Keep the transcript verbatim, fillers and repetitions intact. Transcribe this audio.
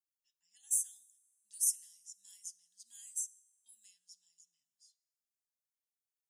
a relação dos sinais mais, menos, mais ou menos, mais, menos.